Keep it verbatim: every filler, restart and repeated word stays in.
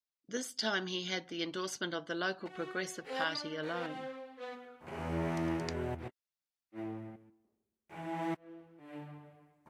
This time he had the endorsement of the local Progressive Party alone.